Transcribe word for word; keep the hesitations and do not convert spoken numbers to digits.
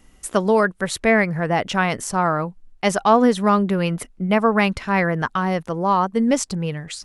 the Lord for sparing her that giant sorrow, as all his wrongdoings never ranked higher in the eye of the law than misdemeanors.